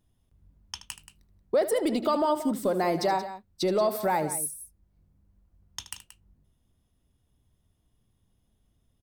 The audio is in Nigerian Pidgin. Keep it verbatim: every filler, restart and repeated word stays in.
Wetin be the common food for Naija? Jollof rice.